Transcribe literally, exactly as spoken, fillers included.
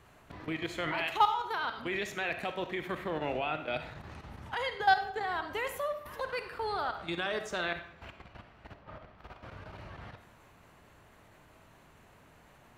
We just met. I called them. We just met a couple of people from Rwanda. I love them. They're so flippin' cool. United Center.